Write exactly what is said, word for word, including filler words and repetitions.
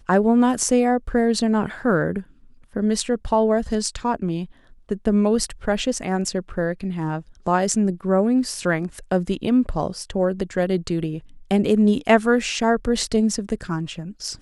I will not say our prayers are not heard, for Mister Polwarth has taught me that the most precious answer prayer can have lies in the growing strength of the impulse toward the dreaded duty, and in the ever sharper stings of the conscience.